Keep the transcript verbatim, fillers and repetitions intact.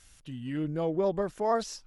Do you know Wilberforce?